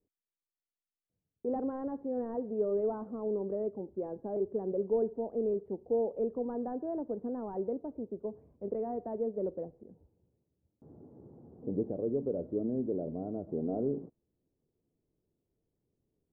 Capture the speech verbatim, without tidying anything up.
Y la Armada Nacional dio de baja a un hombre de confianza del Clan del Golfo en el Chocó. El comandante de la Fuerza Naval del Pacífico entrega detalles de la operación. En desarrollo de operaciones de la Armada Nacional,